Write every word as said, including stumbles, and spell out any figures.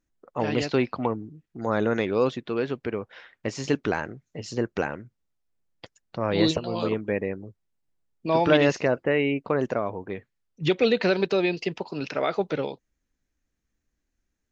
Ya, Aún ya, estoy como en modelo de negocio y todo eso, pero ese es el plan, ese es el plan. Todavía uy, estamos muy no, en veremos. ¿Tú no, planeas miris, quedarte ahí con el trabajo o qué? yo planeo quedarme todavía un tiempo con el trabajo, pero